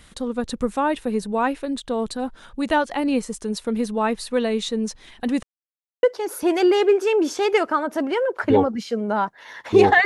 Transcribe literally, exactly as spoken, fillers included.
Oliver to provide for his wife and daughter without any assistance from his wife's relations and with Sinirleyebileceğim bir şey de yok, anlatabiliyor muyum klima Yok. dışında? Yok. Yani